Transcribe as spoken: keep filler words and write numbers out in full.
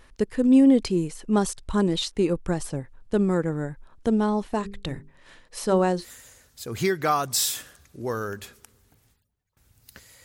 The communities must punish the oppressor, the murderer, the malefactor, so as... So hear God's word.